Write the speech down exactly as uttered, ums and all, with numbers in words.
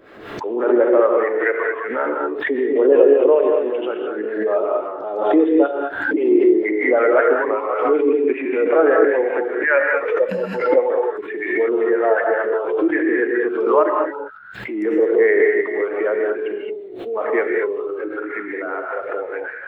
con una dilatada trayectoria profesional, sin bolera de oro, ya muchos años viviendo a, a la fiesta, y, y la verdad que bueno, a través de un sitio de Praga, que como competitividad, bueno, si vuelvo a llegar a Asturias, y el piloto del barco, y yo creo que, como decía antes, es un acierto el perfil de la, de la